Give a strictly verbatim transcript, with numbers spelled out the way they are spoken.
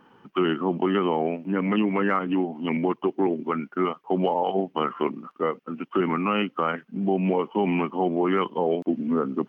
เคยเขาบ่ยังเอายังมาอยู่มายาอยู่ยังบ่ตกลงกันเถื่อเขาบ่เอาประชาชนก็มันจะเคยมันน้อยกายบ่เหมาะสมเขาบ่อยากเอากลุ่มเงินกับ